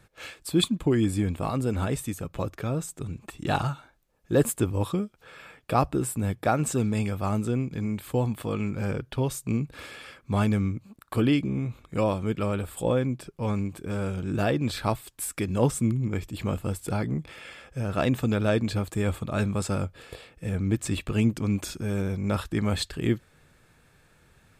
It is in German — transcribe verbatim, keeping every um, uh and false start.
Zwischen Poesie und Wahnsinn heißt dieser Podcast und ja, letzte Woche gab es eine ganze Menge Wahnsinn in Form von äh, Thorsten, meinem Kollegen, ja mittlerweile Freund und äh, Leidenschaftsgenossen, möchte ich mal fast sagen, äh, rein von der Leidenschaft her, von allem, was er äh, mit sich bringt und äh, nach dem er strebt.